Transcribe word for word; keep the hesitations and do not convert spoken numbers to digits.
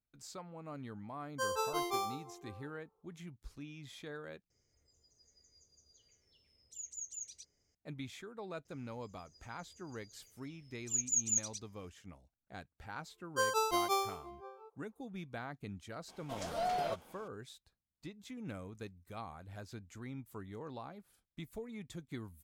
It's someone on your mind or heart that needs to hear it. Would you please share it? And be sure to let them know about Pastor Rick's free daily email devotional at pastor rick dot com. Rick will be back in just a moment. But first, did you know that God has a dream for your life? Before you took your